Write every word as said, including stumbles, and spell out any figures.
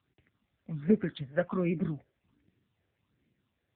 Выключи, закрой игру.